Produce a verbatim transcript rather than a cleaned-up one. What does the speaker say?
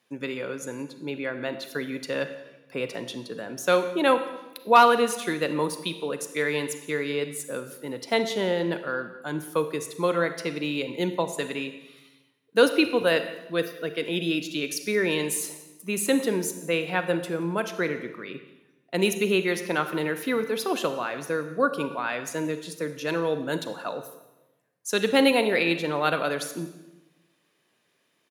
videos and maybe are meant for you to pay attention to them. So, you know, while it is true that most people experience periods of inattention or unfocused motor activity and impulsivity, those people that with like an A D H D experience, these symptoms, they have them to a much greater degree. And these behaviors can often interfere with their social lives, their working lives, and their, just their general mental health. So depending on your age and a lot of other